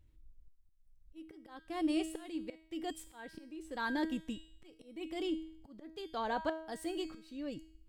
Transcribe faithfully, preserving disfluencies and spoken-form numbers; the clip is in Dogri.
इक गाह्कै ने साढ़ी व्यक्तिगत सफारशें दी सराह्ना कीती ते एह्दे करी कुदरती तौरा पर असें गी खुशी होई।